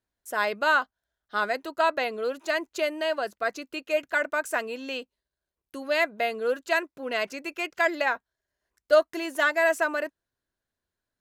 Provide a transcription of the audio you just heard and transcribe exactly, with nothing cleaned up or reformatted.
सायबा, हांवें तुका बेंगळूरच्यान चेन्नय वचपाची तिकेट काडपाक सांगिल्ली. तुवें बेंगळूरच्यान पुण्याची तिकेट काडल्या. तकली जाग्यार आसा मरे